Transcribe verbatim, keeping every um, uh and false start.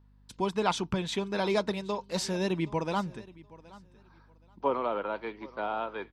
después de la suspensión de la Liga teniendo ese derbi por delante. Bueno, la verdad que quizá de